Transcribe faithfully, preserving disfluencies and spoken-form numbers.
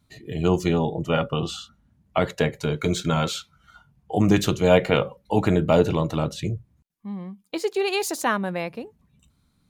heel veel ontwerpers, architecten, kunstenaars, om dit soort werken ook in het buitenland te laten zien. Hmm. Is het jullie eerste samenwerking?